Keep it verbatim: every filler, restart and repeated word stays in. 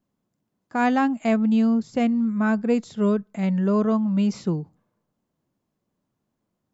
Kallang Avenue Saint Margaret's Road and Lorong Mesu